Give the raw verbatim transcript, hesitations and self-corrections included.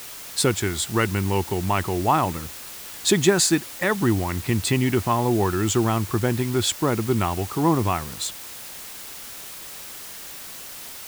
such as Redmond local Michael Wilder, suggests that everyone continue to follow orders around preventing the spread of the novel coronavirus.